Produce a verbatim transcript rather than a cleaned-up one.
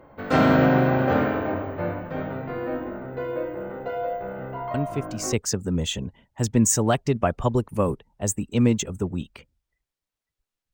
one fifty-six of the mission has been selected by public vote as the image of the week.